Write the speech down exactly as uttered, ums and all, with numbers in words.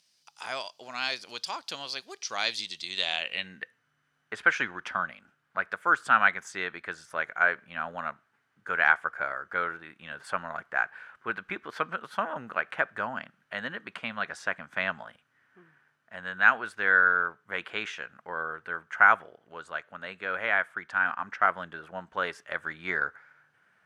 I when I would talk to him, I was like, "What drives you to do that?" And especially returning. Like the first time I could see it because it's like I, you know, I want to go to Africa or go to the, you know, somewhere like that. But the people, some some of them like kept going, and then it became like a second family. And then that was their vacation or their travel was like when they go, hey, I have free time. I'm traveling to this one place every year.